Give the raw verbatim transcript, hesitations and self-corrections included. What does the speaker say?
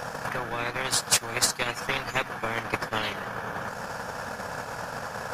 The winner's choice, Katharine Hepburn, declined.